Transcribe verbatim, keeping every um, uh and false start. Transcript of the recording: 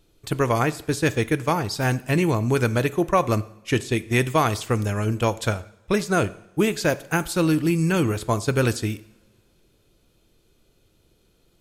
to provide specific advice, and anyone with a medical problem should seek the advice from their own doctor. Please note, we accept absolutely no responsibility